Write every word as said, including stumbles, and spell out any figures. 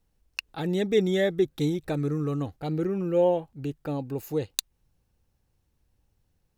Ania be nia be kei Kamerun lo no. Kamerun lo be kan blofue.